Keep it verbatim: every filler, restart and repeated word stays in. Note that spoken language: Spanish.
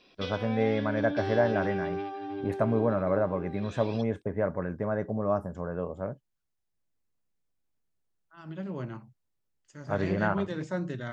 Los hacen de manera casera en la arena ahí. Y está muy bueno, la verdad, porque tiene un sabor muy especial por el tema de cómo lo hacen, sobre todo, ¿sabes? Ah, mirá qué bueno. O sea, Así que es, es muy nada, interesante la,